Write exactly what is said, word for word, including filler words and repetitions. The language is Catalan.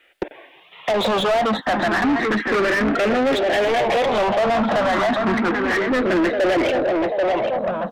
Els usuaris catalans es trobaran còmodes ara que no poden treballar sense els de la llengua.